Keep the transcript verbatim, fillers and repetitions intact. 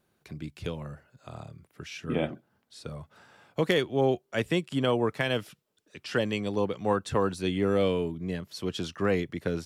can be killer um, for sure. Yeah. So, okay, well, I think, you know, we're kind of trending a little bit more towards the Euro nymphs, which is great because